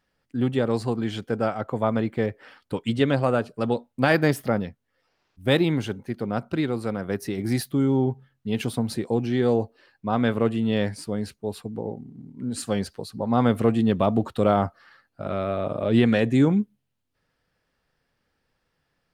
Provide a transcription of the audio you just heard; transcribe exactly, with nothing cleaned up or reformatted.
ľudia rozhodli, že teda ako v Amerike to ideme hľadať, lebo na jednej strane verím, že tieto nadprirodzené veci existujú, niečo som si odžil, máme v rodine svojím spôsobom, svojím spôsobom, máme v rodine babu, ktorá uh, je médium.